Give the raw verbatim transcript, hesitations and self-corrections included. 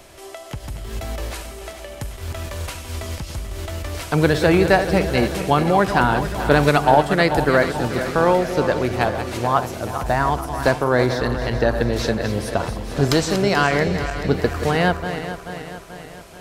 I'm going to show you that technique one more time, but I'm going to alternate the direction of the curls so that we have lots of bounce, separation, and definition in the style. Position the iron with the clamp